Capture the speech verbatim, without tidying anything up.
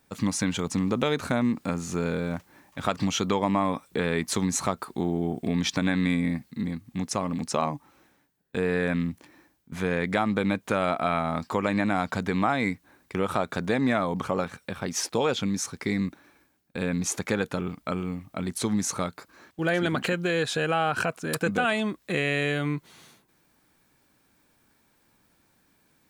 נושאים שרצינו לדבר איתכם, אז אחד, כמו שדור אמר, עיצוב משחק הוא, הוא משתנה ממוצר למוצר, וגם באמת כל העניין האקדמי, כאילו איך האקדמיה, או בכלל איך ההיסטוריה של משחקים, מסתכלת על, על, על עיצוב משחק. אולי אם למקד שאלה אחת את הטיים,